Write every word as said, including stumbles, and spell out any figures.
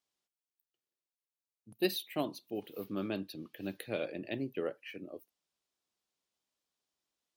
This transport of momentum can occur in any direction of the